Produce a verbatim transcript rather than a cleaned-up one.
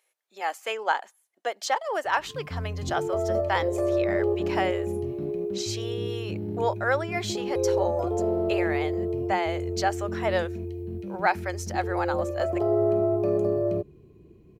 Yeah, say less. But Jenna was actually coming to Jessel's defense here because she, well, earlier she had told Aaron that Jessel kind of referenced everyone else as the